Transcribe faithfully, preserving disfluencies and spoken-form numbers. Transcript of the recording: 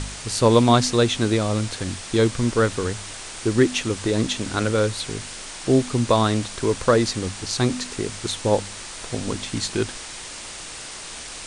The solemn isolation of the island tomb, the open breviary, the ritual of the ancient anniversary, all combined to appraise him of the sanctity of the spot upon which he stood.